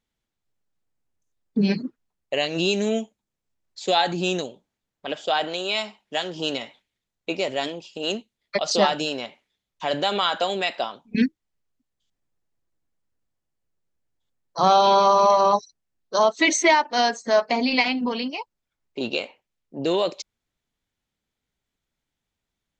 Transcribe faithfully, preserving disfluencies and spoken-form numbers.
हम्म। रंगीन हूं, स्वादहीन हूं। मतलब स्वाद नहीं है, रंगहीन है। ठीक है, रंगहीन और अच्छा। स्वादहीन है। हरदम आता हूं मैं काम। हम्म। अ, अ, फिर से आप अ, स- पहली लाइन बोलेंगे? ठीक है, दो अक्षर